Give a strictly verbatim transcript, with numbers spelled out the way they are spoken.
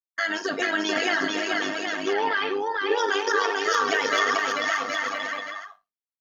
อ่านหนังสือพิมพ์วันนี้อย่างนี้อย่างนี้รู้ไหมรู้ไหมรู้ไหมข่าวใหญ่ไปใหญ่ไปใหญ่ไป